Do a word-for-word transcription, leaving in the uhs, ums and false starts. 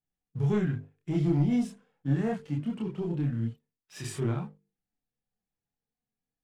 brûle et ionise l'air qui est tout autour de lui. C'est cela?